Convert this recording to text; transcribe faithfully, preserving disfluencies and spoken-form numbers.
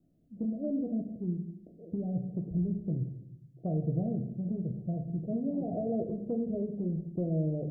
The man would actually be asked for permission by the device, isn't it? Yeah, uh, in some cases the